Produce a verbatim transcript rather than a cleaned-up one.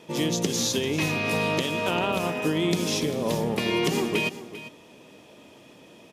just to see an Opry show.